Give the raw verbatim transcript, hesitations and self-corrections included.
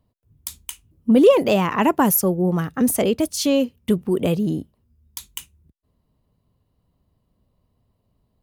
Miliyan ɗaya a raba sau goma, amsar ita ce dubu ɗari.